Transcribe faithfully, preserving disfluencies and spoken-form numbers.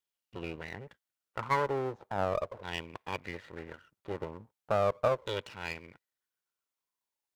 Blue Land. The holidays are a time, obviously, of giving, but also a time